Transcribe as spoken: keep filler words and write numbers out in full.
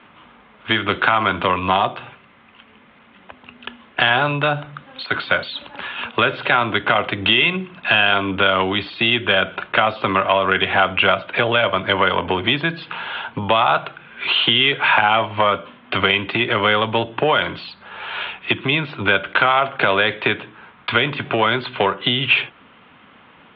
with the comment or not, and success. Let's scan the cart again, and uh, we see that customer already have just eleven available visits, but he have uh, twenty available points. It means that cart collected twenty points for each